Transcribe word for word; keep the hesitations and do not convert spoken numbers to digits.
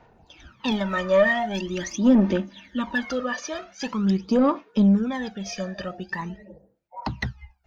En la mañana del día siguiente, la perturbación se convirtió en una depresión tropical.